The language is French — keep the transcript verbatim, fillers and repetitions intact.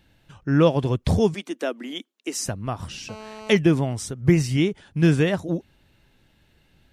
L'ordre trop vite établi et ça marche. Elle devance Béziers, Nevers ou